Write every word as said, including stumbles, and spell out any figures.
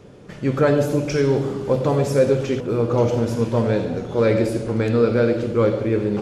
I u krajnjem slučaju o tome svedoči, kao što smo o tome kolege su pomenule, veliki broj prijavljenih